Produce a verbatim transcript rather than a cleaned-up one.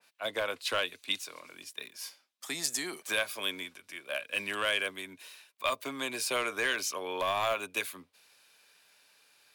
I gotta try your pizza one of these days. Please do. Definitely need to do that. And you're right. I mean, up in Minnesota, there's a lot of different